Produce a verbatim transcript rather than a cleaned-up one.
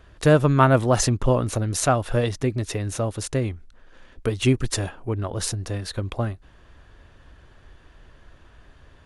To have a man of less importance than himself hurt his dignity and self-esteem, but Jupiter would not listen to his complaint.